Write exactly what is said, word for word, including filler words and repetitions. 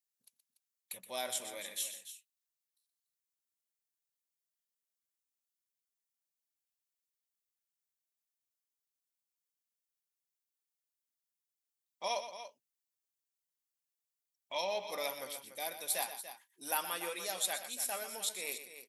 que pueda resolver eso. Oh, oh, pero déjame explicarte, o sea, la mayoría, o sea, aquí sabemos que